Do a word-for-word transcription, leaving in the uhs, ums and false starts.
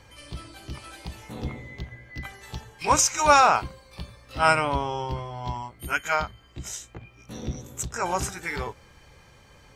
もしくは、あのー、なんか、いつか忘れたけど、